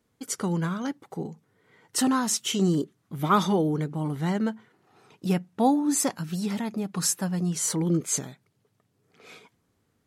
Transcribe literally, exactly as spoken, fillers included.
lidskou nálepku, co nás činí vahou nebo lvem, je pouze a výhradně postavení slunce.